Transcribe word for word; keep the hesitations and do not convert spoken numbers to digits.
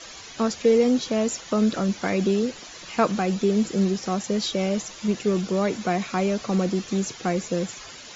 Australian shares firmed on Friday, helped by gains in resources shares which were buoyed by higher commodities prices.